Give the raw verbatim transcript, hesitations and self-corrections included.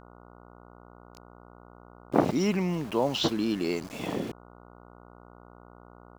Фильм «Дом с лилиями».